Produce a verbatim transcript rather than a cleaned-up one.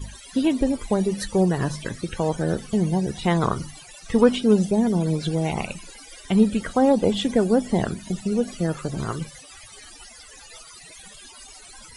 He had been appointed schoolmaster, he told her, in another town, to which he was then on his way, and he declared they should go with him, and he would care for them.